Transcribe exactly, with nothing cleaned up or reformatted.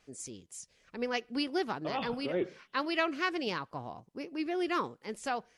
seeds. I mean, like we live on that, oh, and we great. and we don't have any alcohol. We we really don't. And so